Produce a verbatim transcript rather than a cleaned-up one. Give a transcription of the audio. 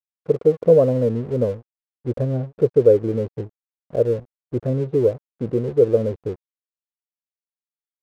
फोरखौ खोमानांनायनि उनाव बिथाङा गोसो बायग्लिनायसै आरो बिथांनि जिउआ बिदिनो जोबलांनायसै।